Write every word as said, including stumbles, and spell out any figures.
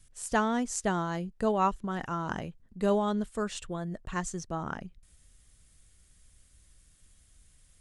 Sty, sty, go off my eye, go on the first one that passes by.